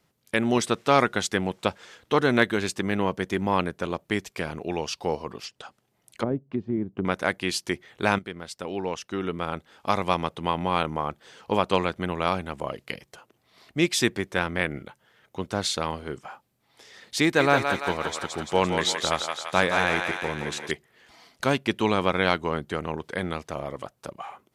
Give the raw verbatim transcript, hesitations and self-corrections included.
En muista tarkasti, mutta todennäköisesti minua piti maanitella pitkään ulos kohdusta. Kaikki siirtymät äkisti lämpimästä ulos kylmään, arvaamattomaan maailmaan ovat olleet minulle aina vaikeita. Miksi pitää mennä, kun tässä on hyvä? Siitä lähtökohdasta, kun ponnistaa tai äiti ponnisti, kaikki tuleva reagointi on ollut ennalta arvattavaa.